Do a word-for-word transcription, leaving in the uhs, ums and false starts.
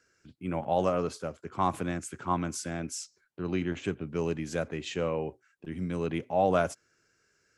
you know, all that other stuff, the confidence, the common sense, their leadership abilities that they show, their humility, all that